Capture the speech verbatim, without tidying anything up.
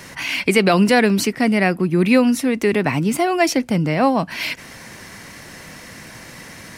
이제 명절 음식 하느라고 요리용 술들을 많이 사용하실 텐데요.